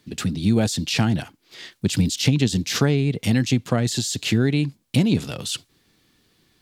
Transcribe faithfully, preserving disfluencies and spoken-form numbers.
between the U S and China, which means changes in trade, energy prices, security, any of those.